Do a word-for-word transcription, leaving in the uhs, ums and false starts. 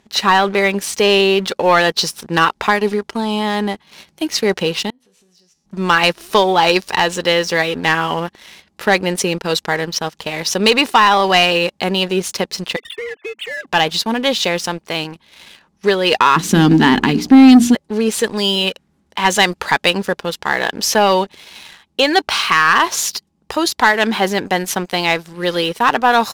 childbearing stage or that's just not part of your plan, thanks for your patience. This is just my full life as it is right now, pregnancy and postpartum self-care. So maybe file away any of these tips and tricks for your future, but I just wanted to share something really awesome that I experienced recently as I'm prepping for postpartum. So in the past, postpartum hasn't been something I've really thought about a